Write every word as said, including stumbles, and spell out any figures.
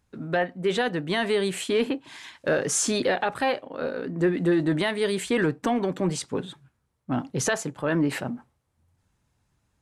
Bah, déjà de bien vérifier euh, si après euh, de, de, de bien vérifier le temps dont on dispose. Voilà. Et ça, c'est le problème des femmes.